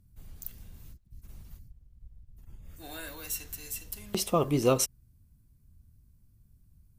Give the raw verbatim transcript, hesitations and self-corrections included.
Ouais, ouais, c'était, c'était une histoire bizarre.